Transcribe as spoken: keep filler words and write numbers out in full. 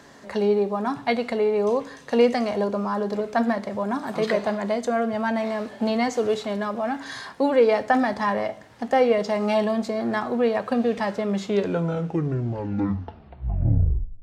ကလေးတွေပေါ့နော်အဲ့ဒီကလေးတွေကိုကလေးတငယ်အလုပ်သမားလို့တို့သတ်မှတ်တယ်ပေါ့နော်အတိတ်ပဲသတ်မှတ်တယ်ကျွန်တော်တို့မြန်မာနိုင်ငံအနေနဲ့ဆိုလို့ရှိရင်တော့ပေါ့နော်ဥပဒေရသတ်မှတ်ထားတဲ့အသက်အရွယ်ထက်ငယ်လွန်းခြင်းနောက်ဥပဒေရခွင့်ပြုထားခြင်းမရှိတဲ့လုပ်ငန်းခွင်တွေမှာ